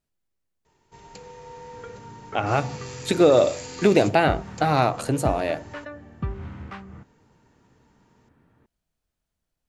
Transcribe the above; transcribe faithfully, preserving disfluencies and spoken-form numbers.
啊，这个六点半啊，很早哎。